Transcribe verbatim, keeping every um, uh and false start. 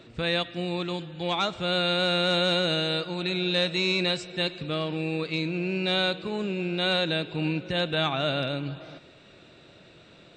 فيقول الضعفاء للذين استكبروا إنا كنا لكم تبعا